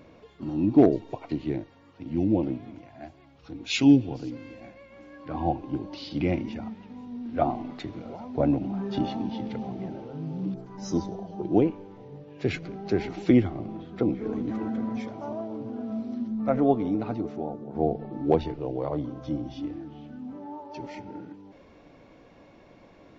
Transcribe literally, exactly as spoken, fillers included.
能够把这些很幽默的语言、很生活的语言，然后又提炼一下，让这个观众啊进行一些这方面的思索回味，这是这是非常正确的一种这个选择。但是我给英达就说，我说我写歌我要引进一些，就是